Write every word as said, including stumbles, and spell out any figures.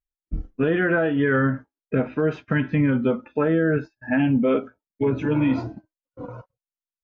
Later that year, the first printing of the Player's Handbook was released.